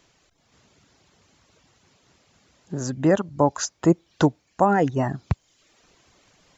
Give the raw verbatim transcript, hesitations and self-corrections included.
sberbox ты тупая